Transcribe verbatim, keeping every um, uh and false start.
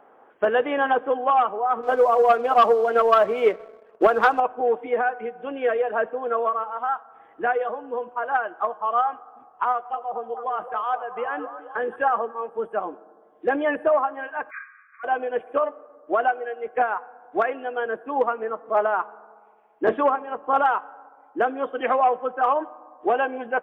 فالذين نسوا الله وأهملوا أوامره ونواهيه وانهمكوا في هذه الدنيا يلهثون وراءها لا يهمهم حلال أو حرام، عاقبهم الله تعالى بأن أنساهم أنفسهم. لم ينسوها من الأكل ولا من الشرب ولا من النكاح، وإنما نسوها من الصلاة، نسوها من الصلاة. لم يصلحوا أنفسهم ولم يزكوا